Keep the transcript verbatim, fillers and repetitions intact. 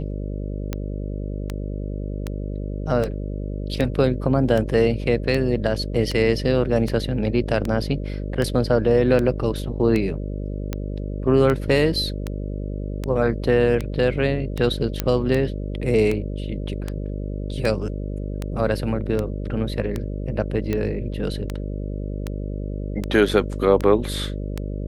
A ver, ¿quién fue el comandante en jefe de las S S, organización militar nazi, responsable del Holocausto judío? Rudolf Hess, Walter Terre, Joseph Goebbels, eh, J- J- Jo- ahora se me olvidó pronunciar el, el apellido de Joseph. Joseph Goebbels.